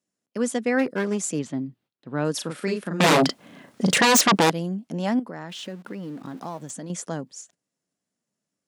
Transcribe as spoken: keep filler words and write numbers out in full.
It was a very early season. The roads were free from mud, the trees were budding, and the young grass showed green on all the sunny slopes.